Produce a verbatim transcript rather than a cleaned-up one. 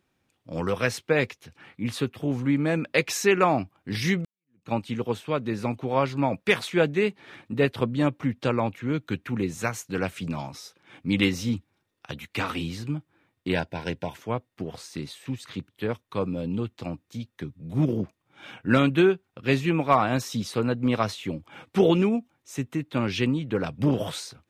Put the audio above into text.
On le respecte, il se trouve lui-même excellent, jubile quand il reçoit des encouragements, persuadé d'être bien plus talentueux que tous les as de la finance. Milesi a du charisme et apparaît parfois pour ses souscripteurs comme un authentique gourou. L'un d'eux résumera ainsi son admiration. « Pour nous, c'était un génie de la bourse.